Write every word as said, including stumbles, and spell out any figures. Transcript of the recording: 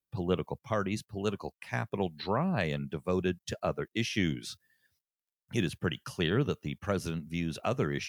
political parties political capital dry and devoted to other issues. It is pretty clear that the president views other issues